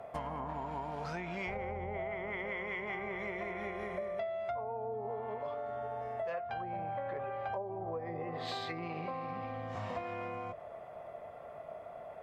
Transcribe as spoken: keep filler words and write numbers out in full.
Oh, the year, oh, that we could always see.